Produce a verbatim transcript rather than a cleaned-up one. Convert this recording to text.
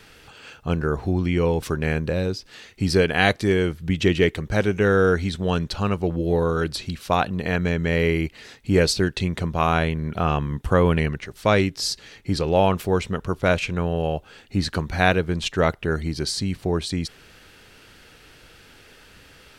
under Julio Fernandez. He's an active B J J competitor. He's won a ton of awards. He fought in M M A. He has thirteen combined um, pro and amateur fights. He's a law enforcement professional. He's a combative instructor. He's a C four C.